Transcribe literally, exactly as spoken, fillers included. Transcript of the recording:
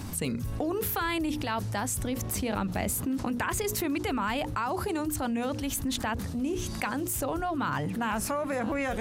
achtzehn. Unfein, ich glaube, das trifft es hier am besten. Und das ist für Mitte Mai auch in unserer nördlichsten Stadt nicht ganz so normal. Na, so wie heuer